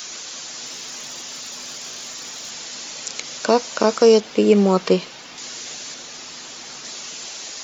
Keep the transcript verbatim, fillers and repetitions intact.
как какают бегемоты.